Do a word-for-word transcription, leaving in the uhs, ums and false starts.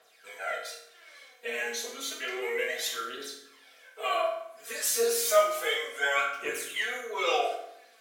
And so this will be a little mini-series. Uh, this is something that if you will